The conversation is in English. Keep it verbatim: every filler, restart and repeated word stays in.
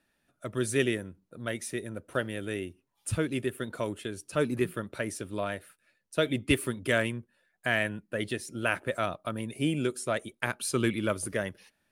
a Brazilian that makes it in the Premier League. Totally different cultures, totally different pace of life, totally different game. And they just lap it up. I mean, he looks like he absolutely loves the game.